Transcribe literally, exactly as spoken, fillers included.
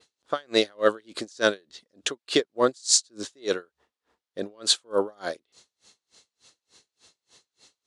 Finally, however, he consented, and took Kit once to the theater, and once for a ride.